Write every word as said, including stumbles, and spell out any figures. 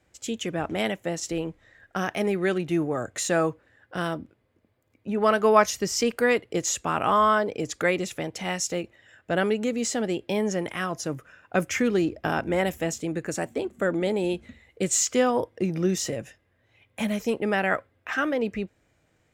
to teach you about manifesting, uh, and they really do work. So um, you want to go watch The Secret. It's spot on. It's great. It's fantastic. But I'm going to give you some of the ins and outs of, of truly uh, manifesting, because I think for many, it's still elusive. And I think no matter how many people